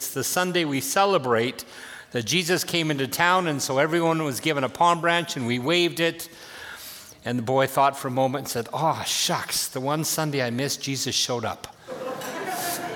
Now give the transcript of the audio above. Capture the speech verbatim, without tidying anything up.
It's the Sunday we celebrate that Jesus came into town, and so everyone was given a palm branch, and we waved it. And the boy thought for a moment and said, oh, shucks, the one Sunday I missed, Jesus showed up.